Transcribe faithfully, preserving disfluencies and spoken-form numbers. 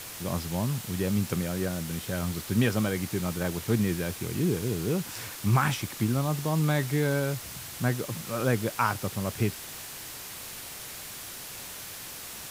az van, ugye, mint ami a jelenetben is elhangzott, hogy mi az a melegítő nadrág, vagy hogy nézel ki, hogy másik pillanatban meg, meg a legártatlanabb hét